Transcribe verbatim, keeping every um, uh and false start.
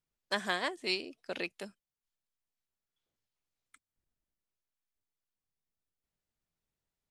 Ajá, sí, correcto.